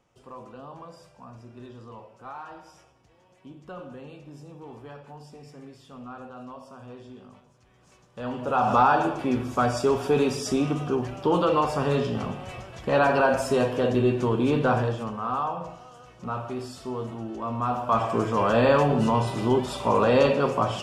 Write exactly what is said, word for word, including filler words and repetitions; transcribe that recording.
programas com as igrejas locais e também desenvolver a consciência missionária da nossa região. É um trabalho que vai ser oferecido por toda a nossa região. Quero agradecer aqui a diretoria da regional, na pessoa do amado pastor Joel, nossos outros colegas, pastor